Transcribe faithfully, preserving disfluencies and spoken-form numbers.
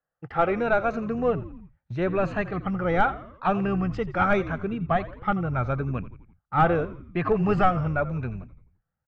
थारैनो रागा जोंदोंमोन जेब्ला साइकेल फानग्राया आंनो मोनसे गाहाय थाखोनि बाइक फाननो नाजादोंमोन आरो बेखौ मोजां होनना बुंदोंमोन।